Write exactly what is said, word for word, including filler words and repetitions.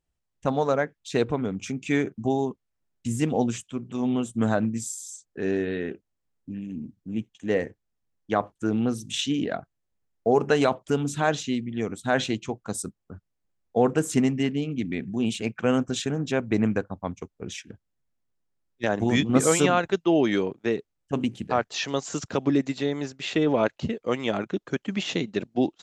tam olarak şey yapamıyorum. Çünkü bu bizim oluşturduğumuz mühendislikle yaptığımız bir şey ya. Orada yaptığımız her şeyi biliyoruz. Her şey çok kasıtlı. Orada senin dediğin gibi bu iş ekrana taşınınca benim de kafam çok karışıyor. Yani Bu büyük bir ön nasıl? yargı doğuyor ve Tabii ki de. tartışmasız kabul edeceğimiz bir şey var ki ön yargı kötü bir şeydir. Bu